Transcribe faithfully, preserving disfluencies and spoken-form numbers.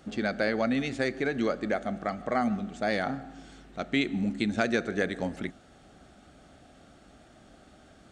Cina Taiwan ini saya kira juga tidak akan perang-perang menurut saya, tapi mungkin saja terjadi konflik.